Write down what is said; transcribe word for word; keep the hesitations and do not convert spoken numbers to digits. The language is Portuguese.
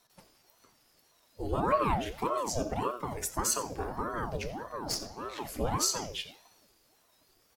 O óleo de camisa preta está salpado de uma rosa mais fluorescente.